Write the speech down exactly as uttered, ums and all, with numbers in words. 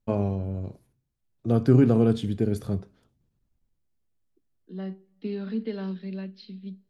Euh, la théorie de la relativité restreinte. La théorie de la relativité.